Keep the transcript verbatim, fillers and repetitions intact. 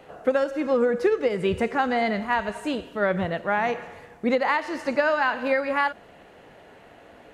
for those people who are too busy to come in and have a seat for a minute, right? We did Ashes to Go out here. We had